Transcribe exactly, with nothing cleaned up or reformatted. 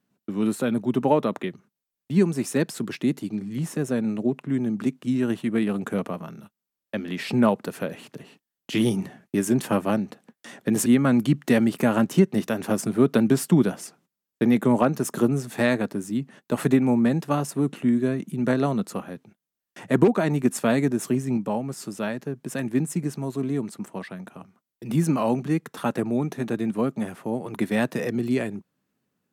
Du würdest eine gute Braut abgeben. Wie um sich selbst zu bestätigen, ließ er seinen rotglühenden Blick gierig über ihren Körper wandern. Emily schnaubte verächtlich. Jean, wir sind verwandt. Wenn es jemanden gibt, der mich garantiert nicht anfassen wird, dann bist du das. Sein ignorantes Grinsen verärgerte sie, doch für den Moment war es wohl klüger, ihn bei Laune zu halten. Er bog einige Zweige des riesigen Baumes zur Seite, bis ein winziges Mausoleum zum Vorschein kam. In diesem Augenblick trat der Mond hinter den Wolken hervor und gewährte Emily einen